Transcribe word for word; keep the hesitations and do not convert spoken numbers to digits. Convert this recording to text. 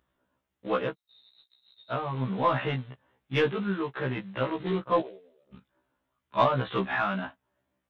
وإقرار واحد يدلك للدرب القويم. قال سبحانه: